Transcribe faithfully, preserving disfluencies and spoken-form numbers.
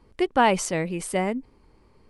"Goodbye, sir," he said.